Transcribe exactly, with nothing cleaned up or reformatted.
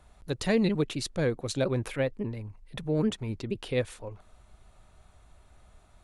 The tone in which he spoke was low and threatening. It warned me to be careful.